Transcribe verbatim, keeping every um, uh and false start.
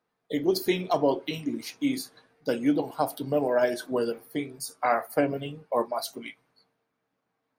A good thing about English is that you don't have to memorize whether things are feminine or masculine.